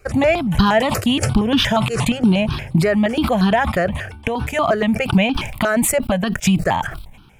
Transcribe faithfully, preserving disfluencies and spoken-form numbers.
में भारत की पुरुष हॉकी टीम ने जर्मनी को हराकर टोक्यो ओलंपिक में कांस्य पदक जीता।